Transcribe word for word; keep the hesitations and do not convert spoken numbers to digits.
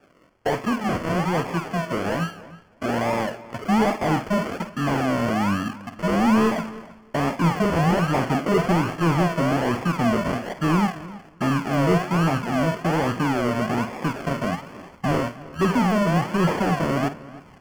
Otros motivos existen هي الفتح الثانية instead of not like an open exposition where I keep on the back screen, and in this one, like in this photo, I think there was about six seconds. Now, this is one of the first times I